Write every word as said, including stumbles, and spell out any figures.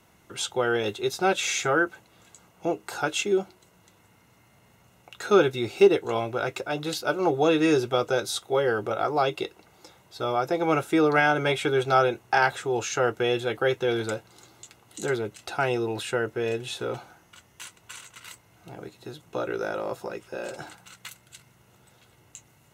or square edge. It's not sharp, won't cut you. Could if you hit it wrong, but I, I just I don't know what it is about that square, but I like it. So I think I'm going to feel around and make sure there's not an actual sharp edge. Like right there, there's a there's a tiny little sharp edge. So now we can just butter that off like that.